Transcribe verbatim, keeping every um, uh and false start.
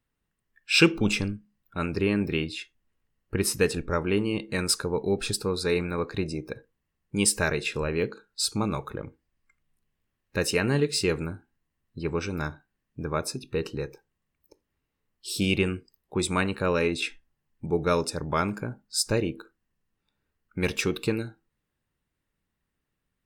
Шипучин Андрей Андреевич, председатель правления Энского общества взаимного кредита. Не старый человек с моноклем. Татьяна Алексеевна, его жена, двадцать пять лет. Хирин Кузьма Николаевич, бухгалтер банка, старик. Мерчуткина